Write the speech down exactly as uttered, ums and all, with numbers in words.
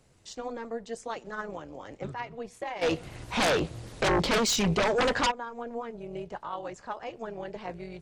number just like nine one one. In fact, we say, hey, in case you don't want to call nine one one, you need to always call eight one one to have your